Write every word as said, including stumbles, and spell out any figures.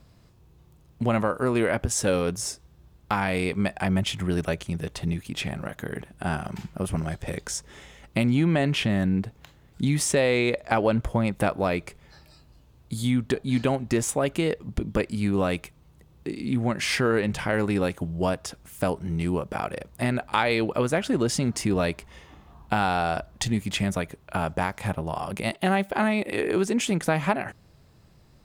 one of our earlier episodes, I, I mentioned really liking the Tanuki-chan record. Um, that was one of my picks. And you mentioned, you say at one point that like you d- you don't dislike it, but, but you like you weren't sure entirely like what felt new about it. And I I was actually listening to like uh, Tanuki-chan's like uh, back catalog, and, and I and I it was interesting because I hadn't